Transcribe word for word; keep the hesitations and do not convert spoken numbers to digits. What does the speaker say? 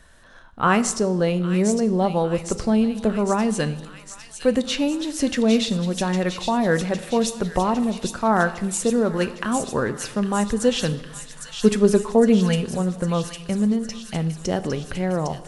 I still lay nearly level with the plane of the horizon, for the change of situation which I had acquired had forced the bottom of the car considerably outwards from my position, which was accordingly one of the most imminent and deadly peril.